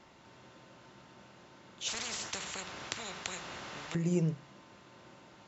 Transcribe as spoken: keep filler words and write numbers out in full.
блин